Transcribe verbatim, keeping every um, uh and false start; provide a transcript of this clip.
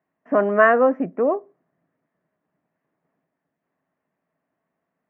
Son magos, ¿y tú?